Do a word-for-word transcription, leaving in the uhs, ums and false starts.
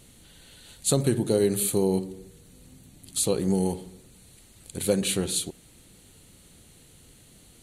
Some people go in for slightly more adventurous